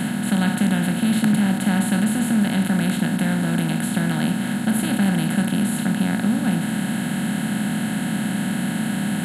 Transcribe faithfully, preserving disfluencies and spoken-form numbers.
Selected a vacation tab test. So this is some of the information that they're loading externally. Let's see if I have any cookies from here. Ooh, I